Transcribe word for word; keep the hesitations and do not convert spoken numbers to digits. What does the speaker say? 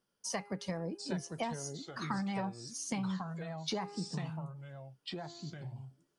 Secretary, Secretary is S. Carnell Singh Jackie Jackie